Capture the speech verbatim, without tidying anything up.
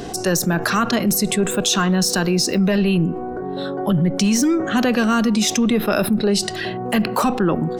des Mercator Institute for China Studies in Berlin. Und mit diesem hat er gerade die Studie veröffentlicht, Entkopplung,